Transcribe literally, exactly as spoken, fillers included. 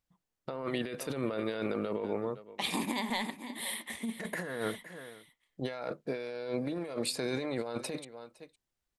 Tamam, iletirim ben ya annemle babama. Ya e, bilmiyorum işte dediğim gibi hani tek